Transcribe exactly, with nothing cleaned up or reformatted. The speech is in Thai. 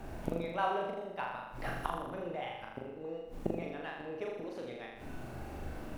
มึงยังเล่าเรื่องที่มึงกลับอ่ะเอาหนูไม่มึงแดกอ่ะมึงมึงมึงอย่างนั้นอ่ะมึงคิดว่ากูรู้สึกยังไง